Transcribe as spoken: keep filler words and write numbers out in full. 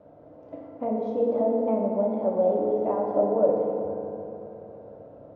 And she turned and went away without a word.